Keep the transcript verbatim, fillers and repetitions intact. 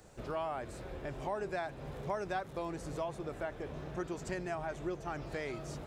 drives, and part of that part of that bonus is also the fact that Pro Tools ten now has real-time fades.